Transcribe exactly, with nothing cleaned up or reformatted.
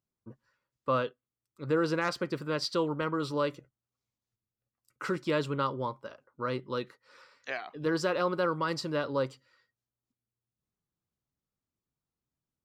But there is an aspect of it that still remembers, like, Kirky Eyes would not want that, right? Like, yeah. There's that element that reminds him that, like,